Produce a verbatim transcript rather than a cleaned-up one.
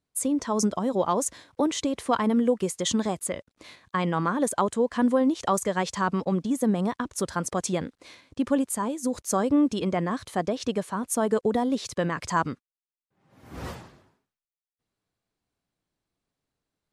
zehntausend Euro aus und steht vor einem logistischen Rätsel. Ein normales Auto kann wohl nicht ausgereicht haben, um diese Menge abzutransportieren. Die Polizei sucht Zeugen, die in der Nacht verdächtige Fahrzeuge oder Licht bemerkt haben.